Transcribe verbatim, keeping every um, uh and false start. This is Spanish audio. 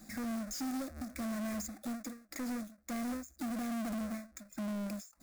jamón, chile y calabaza, entre otros vegetales y gran variedad de flores.